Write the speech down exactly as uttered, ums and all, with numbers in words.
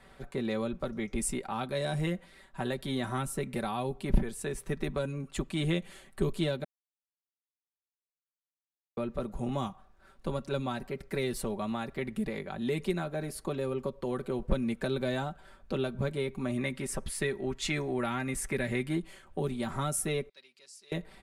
के लेवल पर बीटीसी आ गया है। हालांकि यहाँ से गिराव की फिर से स्थिति बन चुकी है, क्योंकि अगर लेवल पर घूमा तो मतलब मार्केट क्रैश होगा, मार्केट गिरेगा। लेकिन अगर इसको लेवल को तोड़ के ऊपर निकल गया तो लगभग एक महीने की सबसे ऊंची उड़ान इसकी रहेगी और यहाँ से एक तरीके से